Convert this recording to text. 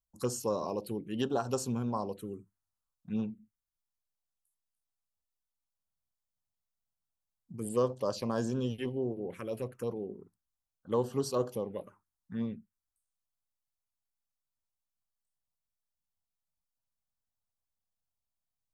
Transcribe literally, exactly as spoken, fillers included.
القصة على طول، يجيب الأحداث المهمة على طول. مم. بالظبط، عشان عايزين يجيبوا حلقات أكتر و... لو فلوس أكتر بقى. مم.